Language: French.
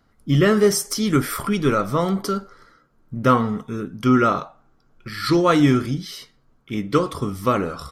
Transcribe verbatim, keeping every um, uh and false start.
Il investit le fruit de la vente dans de la joaillerie et d'autres valeurs.